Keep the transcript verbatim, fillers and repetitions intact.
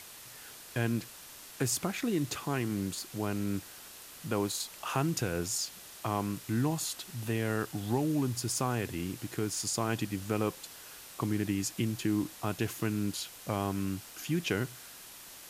And especially in times when those hunters um, lost their role in society because society developed communities into a different um, future,